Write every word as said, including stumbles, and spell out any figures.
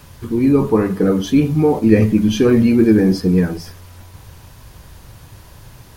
Influido por el krausismo y la institución libre de enseñanza.